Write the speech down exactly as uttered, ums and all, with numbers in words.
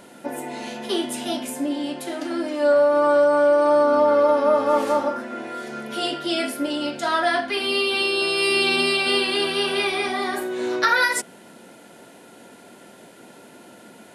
He takes me to New York. He gives me dollar bills.